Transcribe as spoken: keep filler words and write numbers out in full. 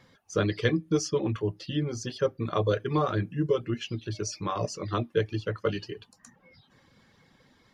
Seine Kenntnisse und Routine sicherten aber immer ein überdurchschnittliches Maß an handwerklicher Qualität.